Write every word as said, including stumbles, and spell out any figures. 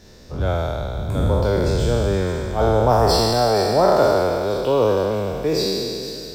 La contabilización de algo más de cien aves muertas, pero todo de la misma especie.